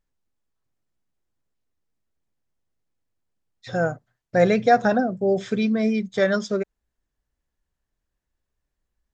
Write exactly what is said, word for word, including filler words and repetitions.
अच्छा, पहले क्या था ना, वो फ्री में ही चैनल्स वगैरह।